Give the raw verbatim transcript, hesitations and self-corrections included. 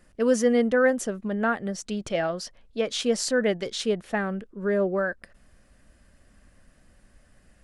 It was an endurance of monotonous details, yet she asserted that she had found real work.